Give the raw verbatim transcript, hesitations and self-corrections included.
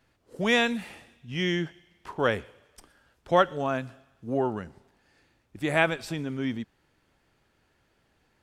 When you pray. Part one, War Room. If you haven't seen the movie,